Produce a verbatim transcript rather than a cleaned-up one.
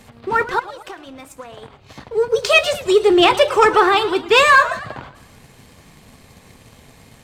More puppies coming this way. We can't just leave the Manticore behind with them!